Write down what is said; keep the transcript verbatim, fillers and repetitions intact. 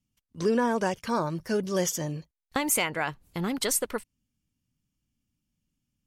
Blue Nile dot com, code LISTEN. I'm Sandra, and I'm just the prof-